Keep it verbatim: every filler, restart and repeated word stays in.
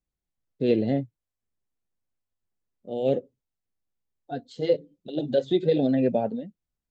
Fail हैं। और अच्छे मतलब दसवीं फेल होने के बाद में